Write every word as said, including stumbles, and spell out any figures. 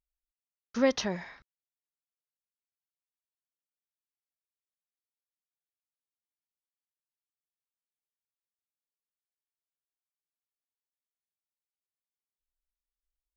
Gritter.